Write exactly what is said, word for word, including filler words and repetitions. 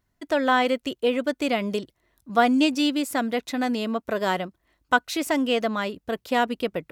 ആയിരത്തിതൊള്ളായിരത്തിഎഴുപത്തിരണ്ടിൽ വന്യജീവി സംരക്ഷണ നിയമപ്രകാരം പക്ഷിസങ്കേതമായി പ്രഖ്യാപിക്കപ്പെട്ടു.